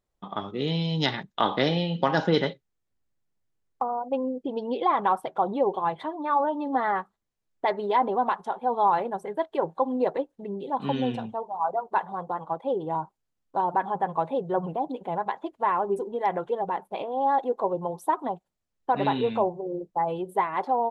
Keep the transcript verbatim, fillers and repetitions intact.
ở cái nhà hàng- ở cái quán cà phê đấy? Ờ, mình thì mình nghĩ là nó sẽ có nhiều gói khác nhau đấy, nhưng mà tại vì á, nếu mà bạn chọn theo gói ấy, nó sẽ rất kiểu công nghiệp ấy, mình nghĩ là không nên chọn Ừ. theo gói đâu. Bạn hoàn toàn có thể ờ, ờ, bạn hoàn toàn có thể lồng ghép những cái mà bạn thích vào ấy. Ví dụ như là đầu tiên là bạn sẽ yêu cầu về màu sắc này, sau đó bạn yêu Ừ. cầu về cái giá cho